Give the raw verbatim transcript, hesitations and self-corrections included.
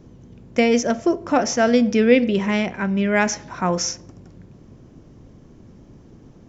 there is a food court selling Durian behind Amira's house